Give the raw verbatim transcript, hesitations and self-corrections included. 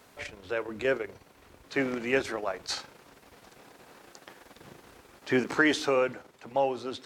that were given to the Israelites, to the priesthood, to Moses,